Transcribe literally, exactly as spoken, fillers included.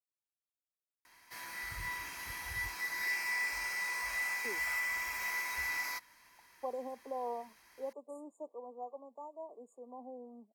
Sí. Por ejemplo, fíjate que dice, como estaba comentando, hicimos un,